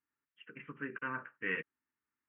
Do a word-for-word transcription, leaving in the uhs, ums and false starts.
人、人と行かなくて、